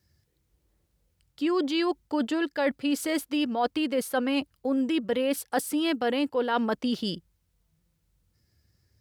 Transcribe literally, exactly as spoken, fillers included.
किऊजिउक कुजुल कड़फिसेस दी मौती दे समें उं'दी बरेस अस्सियें ब'रें कोला मती ही।